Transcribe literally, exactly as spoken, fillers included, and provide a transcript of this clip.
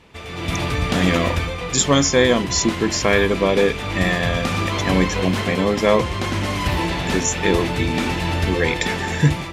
And, you know, just want to say I'm super excited about it, and I can't wait till one point oh is out, because it'll be great.